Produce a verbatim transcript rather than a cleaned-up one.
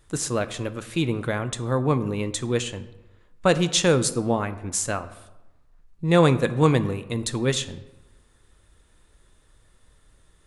the selection of a feeding ground to her womanly intuition, but he chose the wine himself, knowing that womanly intuition